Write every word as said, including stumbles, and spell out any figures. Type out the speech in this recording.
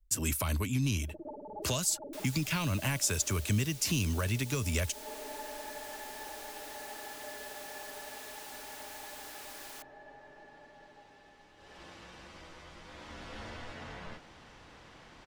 easily find what you need. Plus, you can count on access to a committed team ready to go the extra.